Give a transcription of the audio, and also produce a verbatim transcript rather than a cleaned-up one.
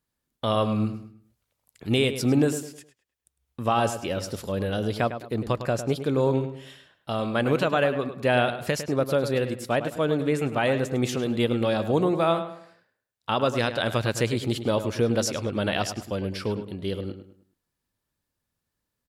Ähm, nee, zumindest war es die erste Freundin. Also ich habe im Podcast nicht gelogen. Ähm, meine Mutter war der, der festen Überzeugung, es wäre die zweite Freundin gewesen, weil das nämlich schon in deren neuer Wohnung war. Aber sie hatte einfach tatsächlich nicht mehr auf dem Schirm, dass ich auch mit meiner ersten Freundin schon in deren